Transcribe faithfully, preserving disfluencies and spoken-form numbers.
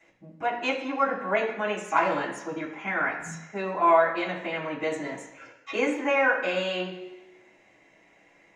But if you were to break money silence with your parents who are in a family business, is there a